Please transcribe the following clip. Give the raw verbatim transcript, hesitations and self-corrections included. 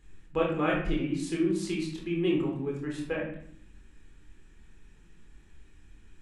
but my pity soon ceased to be mingled with respect.